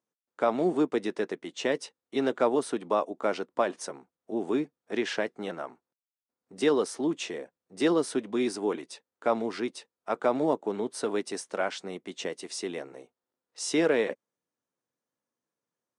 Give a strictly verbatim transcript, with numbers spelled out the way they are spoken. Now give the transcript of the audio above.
Кому выпадет эта печать и на кого судьба укажет пальцем, увы, решать не нам. Дело случая, дело судьбы изволить, кому жить, а кому окунуться в эти страшные печати Вселенной. Серое